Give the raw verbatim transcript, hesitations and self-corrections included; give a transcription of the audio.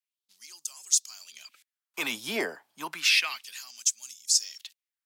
Real dollars piling up. In a year, you'll be shocked at how much money you've saved.